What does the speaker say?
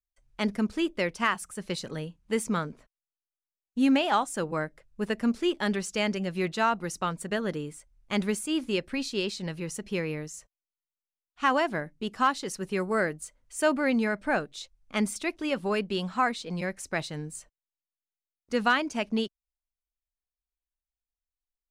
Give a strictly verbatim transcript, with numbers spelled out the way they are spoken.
and complete their tasks efficiently this month. You may also work with a complete understanding of your job responsibilities and receive the appreciation of your superiors. However, be cautious with your words, sober in your approach, and strictly avoid being harsh in your expressions. Divine technique.